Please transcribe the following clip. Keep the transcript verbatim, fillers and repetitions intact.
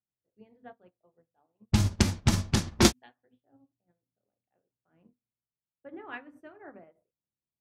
We ended up like overselling that first show, and so like I was fine. But no, I was so nervous.